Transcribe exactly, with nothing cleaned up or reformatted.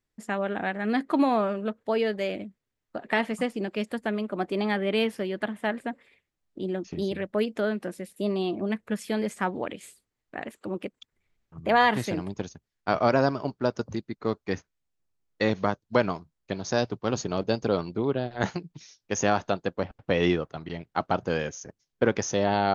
sabor, la verdad. No es como los pollos de K F C, sino que estos también como tienen aderezo y otra salsa y, lo, Sí, y sí. repollo y todo, entonces tiene una explosión de sabores, ¿sabes? Como que te va a Mm, dar sí, suena sed. muy interesante. A- Ahora dame un plato típico que es, es ba- bueno, que no sea de tu pueblo, sino dentro de Honduras, que sea bastante pues pedido también, aparte de ese, pero que sea